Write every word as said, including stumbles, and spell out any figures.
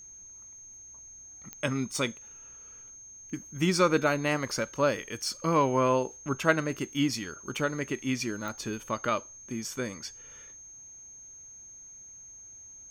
And it's like, these are the dynamics at play. It's, oh, well, we're trying to make it easier. We're trying to make it easier not to fuck up these things.